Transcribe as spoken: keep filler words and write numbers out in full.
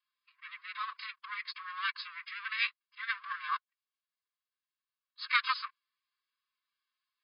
And if you don't take breaks to relax and rejuvenate, you're going to burn out. So get to some